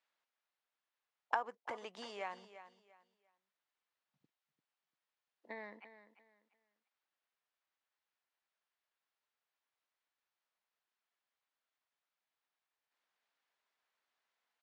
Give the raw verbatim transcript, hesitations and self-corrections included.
او بتتلجيه يعني. امم